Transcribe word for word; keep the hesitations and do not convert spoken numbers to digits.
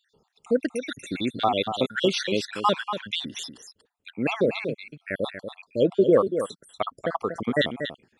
Typically, by punctuation is competencies. Memory, local words, proper command.